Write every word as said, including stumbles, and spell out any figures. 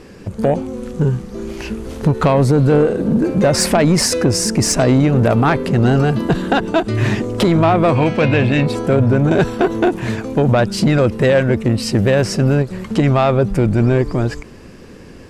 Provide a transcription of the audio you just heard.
Pó, né? Por causa do, das faíscas que saíam da máquina, né? Queimava a roupa da gente toda, né? Ou batina, ou terno que a gente tivesse, né? Queimava tudo, né? Com as...